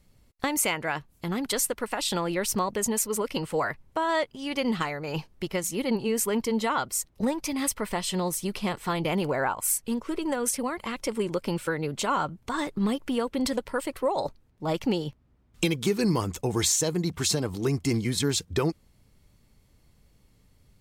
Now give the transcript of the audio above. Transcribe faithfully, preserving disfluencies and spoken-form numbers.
I'm Sandra, and I'm just the professional your small business was looking for. But you didn't hire me because you didn't use LinkedIn Jobs. LinkedIn has professionals you can't find anywhere else, including those who aren't actively looking for a new job, but might be open to the perfect role, like me. In a given month, over seventy percent of LinkedIn users don't...